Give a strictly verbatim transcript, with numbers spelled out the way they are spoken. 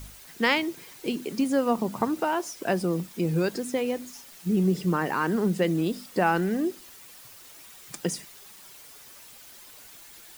Nein, i diese Woche kommt was. Also, ihr hört es ja jetzt, nehme ich mal an und wenn nicht, dann ist